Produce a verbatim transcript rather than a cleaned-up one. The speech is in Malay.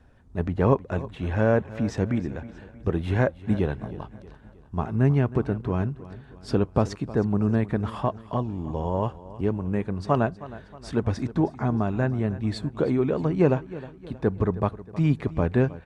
Nabi jawab, al-jihad fi sabilillah, berjihad di jalan Allah. Maknanya apa tuan-tuan? Selepas kita menunaikan hak Allah, ya, menunaikan salat, selepas itu amalan yang disukai oleh Allah ialah kita berbakti kepada